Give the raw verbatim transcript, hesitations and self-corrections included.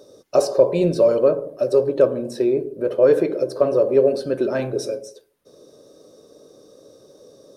Ascorbinsäure, also Vitamin C, wird häufig als Konservierungsmittel eingesetzt.